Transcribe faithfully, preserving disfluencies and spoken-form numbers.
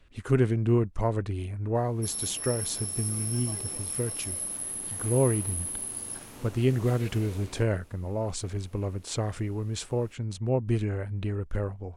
He could have endured poverty, and while this distress had been the need of his virtue, he gloried in it. But the ingratitude of the Turk and the loss of his beloved Safie were misfortunes more bitter and irreparable.